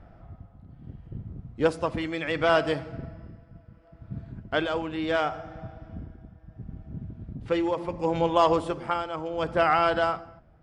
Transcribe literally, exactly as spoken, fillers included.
يصطفي من عباده الأولياء فيوفقهم الله سبحانه وتعالى